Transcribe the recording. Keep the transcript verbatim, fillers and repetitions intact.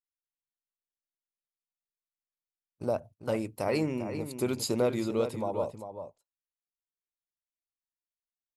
لا، طيب تعالي طيب تعالي نفترض نفترض سيناريو دلوقتي سيناريو مع دلوقتي بعض. مع بعض.